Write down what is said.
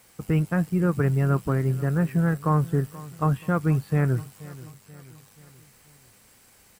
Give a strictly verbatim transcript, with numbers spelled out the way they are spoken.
Shopping ha sido premiado por el International Council of Shopping Centers.